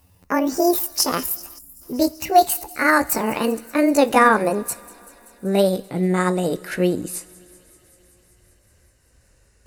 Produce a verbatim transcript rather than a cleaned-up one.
On his chest, betwixt outer and undergarment, lay a Malay crease.